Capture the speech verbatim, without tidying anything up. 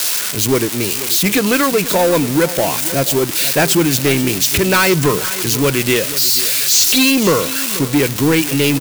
is what it means. You can literally call him rip-off. That's what, that's what his name means. Conniver is what it is. Schemer would be a great name